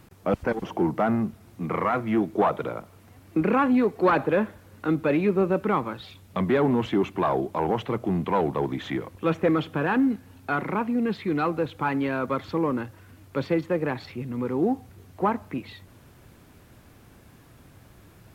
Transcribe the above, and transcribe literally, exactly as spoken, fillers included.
Esteu escoltant Ràdio quatre. Ràdio quatre en període de proves. Envieu-nos, si us plau, el vostre control d'audició. L'estem esperant a Ràdio Nacional d'Espanya a Barcelona, Passeig de Gràcia, número u, quart pis.